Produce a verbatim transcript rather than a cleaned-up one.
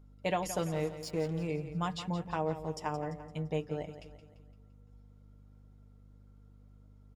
It also moved to a new, much more powerful tower in Big Lake.